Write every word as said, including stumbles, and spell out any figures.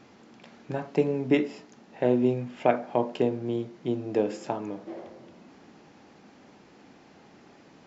Nothing Beats having Fried Hokkien Mee in The Summer